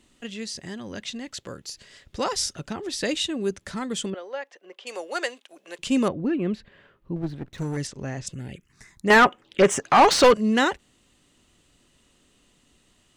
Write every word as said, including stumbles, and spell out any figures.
strategists and election experts, plus a conversation with Congresswoman-elect Nikema, Women, Nikema Williams, who was victorious last night. Now, it's also not